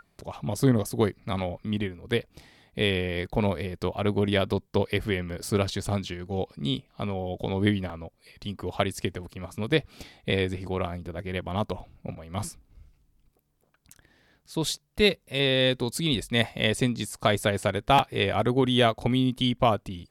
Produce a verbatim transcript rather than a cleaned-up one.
とか、まあそういうのがすごいあの見れるので、えー、この、えーと、アルゴリア .fm スラッシュさんじゅうご に、あのー、このウェビナーのリンクを貼り付けておきますので、えー、ぜひご覧いただければなと思います。そして、えーと、次にですね、えー、先日開催された、えー、アルゴリアコミュニティパーティー